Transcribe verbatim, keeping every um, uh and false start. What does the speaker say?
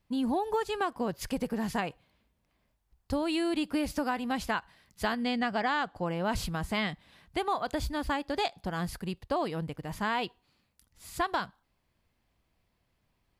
日本語字幕をつけてください。というリクエストがありました。残念ながらこれはしません。でも私のサイトでトランスクリプトを読んでください。さんばん。